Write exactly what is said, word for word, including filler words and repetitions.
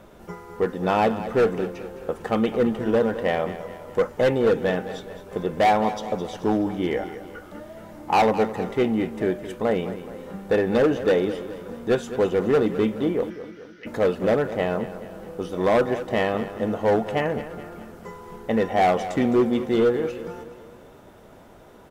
were denied the privilege of coming into Leonardtown for any events for the balance of the school year. Oliver continued to explain that in those days this was a really big deal because Leonardtown was the largest town in the whole county, and it housed two movie theaters,